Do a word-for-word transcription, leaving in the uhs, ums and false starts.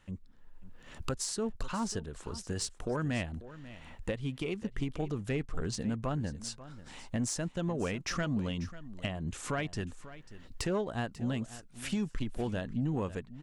But so positive was this poor man that he gave the people the vapors in abundance, and sent them away trembling and frighted, till at length few people that knew of it